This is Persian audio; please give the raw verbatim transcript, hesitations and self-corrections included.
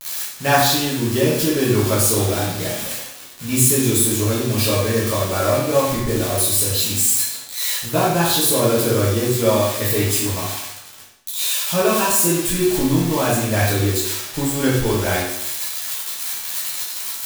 نقشه گوگل که به لوکاسو برمیگرده. لیست جستجوهای مشابه کاربران یا پیپل آسوسیاش لیست و بخش سوالات رایج یا اف ای کیو ها. حالا قصد دارید توی کدوم نوع از این نتایج حضور پررنگ